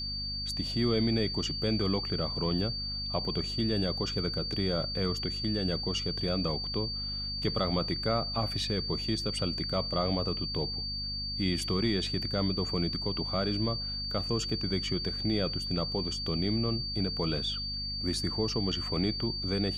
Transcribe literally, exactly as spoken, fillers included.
Στοιχείο έμεινε είκοσι πέντε ολόκληρα χρόνια, από το χίλια εννιακόσια δεκατρία έως το χίλια εννιακόσια τριάντα οκτώ, και πραγματικά άφησε εποχή στα ψαλτικά πράγματα του τόπου. Οι ιστορίες σχετικά με το φωνητικό του χάρισμα, καθώς και τη δεξιοτεχνία του στην απόδοση των ύμνων, είναι πολλές. Δυστυχώς όμως η φωνή του δεν έχει